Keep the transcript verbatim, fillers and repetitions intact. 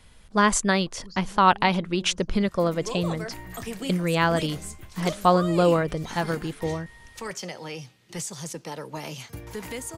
Last night, I thought I had reached the pinnacle of attainment. In reality, I had fallen lower than ever before. Fortunately, Bissell has a better way. The Bissell